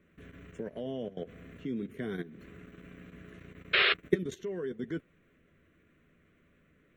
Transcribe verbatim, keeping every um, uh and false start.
for all humankind. In the story of the Good